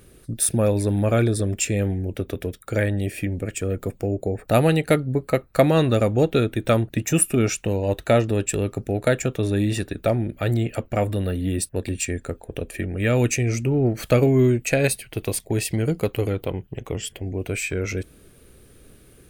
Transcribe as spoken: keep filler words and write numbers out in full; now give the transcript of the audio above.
с Майлзом Моралесом, чем вот этот вот крайний фильм про Человеков-пауков. Там они как бы как команда работают, и там ты чувствуешь, что от каждого Человека-паука что-то зависит, и там они оправданно есть, в отличие как вот от фильма. Я очень жду вторую часть, вот это «Сквозь миры», которая там, мне кажется, там будет вообще жесть.